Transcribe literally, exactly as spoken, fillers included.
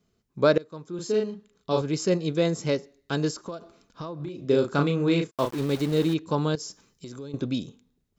but the confluence of recent events has underscored how big the coming wave of imaginary commerce is going to be.